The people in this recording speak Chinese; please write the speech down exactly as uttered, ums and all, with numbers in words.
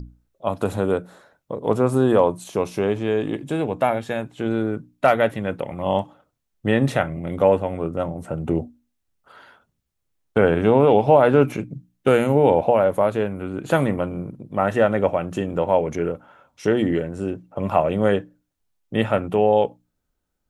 哦，对对对，我我就是有有学一些，就是我大概现在就是大概听得懂，然后勉强能沟通的这种程度。对，因为我后来就觉，对，因为我后来发现，就是像你们马来西亚那个环境的话，我觉得学语言是很好，因为你很多。